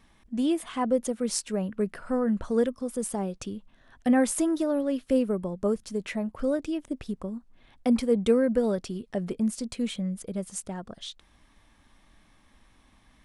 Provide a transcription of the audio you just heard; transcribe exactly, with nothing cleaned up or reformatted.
These habits of restraint recur in political society and are singularly favorable both to the tranquility of the people and to the durability of the institutions it has established.